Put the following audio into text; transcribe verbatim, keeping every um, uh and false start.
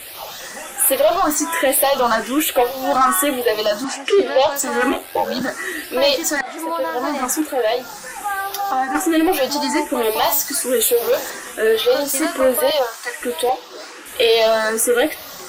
C'est vraiment aussi très sale dans la douche. Quand vous vous rincez, vous avez la douche toute verte, c'est vraiment horrible. Mais ça fait vraiment bien son travail. Euh, personnellement, je l'ai utilisé pour un masque sur les cheveux. Euh, je l'ai laissé poser euh, quelques temps. Et euh, c'est vrai que